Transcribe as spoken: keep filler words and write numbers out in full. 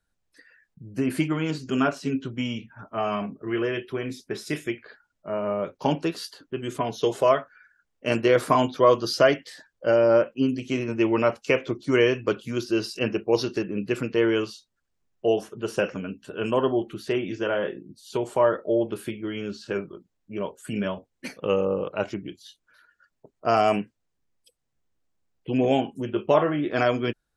The figurines do not seem to be um, related to any specific uh, context that we found so far, and they're found throughout the site, uh, indicating that they were not kept or curated, but used as and deposited in different areas of the settlement. Uh, notable to say is that I, so far all the figurines have, you know, female uh, attributes. Um, to move on with the pottery, and I'm going